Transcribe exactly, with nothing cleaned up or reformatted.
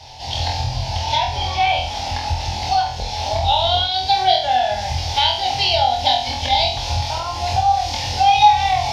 Captain Jake, what? We're on the river. How's it feel, Captain Jake?